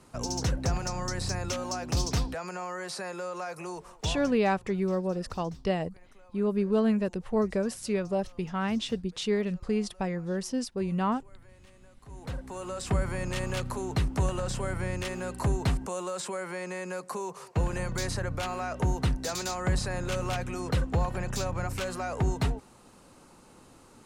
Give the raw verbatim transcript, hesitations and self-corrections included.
Surely after you are what is called dead, you will be willing that the poor ghosts you have left behind should be cheered and pleased by your verses, will you not? Pull up swerving in the coupe, pull up swerving in the coupe, pull up swerving in the coupe, moving them bricks at the bound like ooh, diamond on wrist and look like glue, walk in the club and I flex like ooh.